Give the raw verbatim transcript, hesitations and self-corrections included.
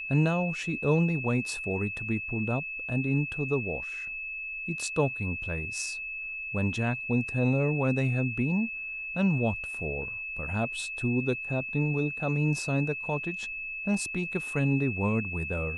and now she only waits for it to be pulled up and into the wash, its docking place, when Jack will tell her where they have been and what for. Perhaps, too, the captain will come inside the cottage and speak a friendly word with her.